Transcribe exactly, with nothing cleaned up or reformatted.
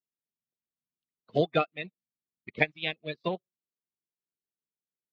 Cole Guttman, Mackenzie Entwistle,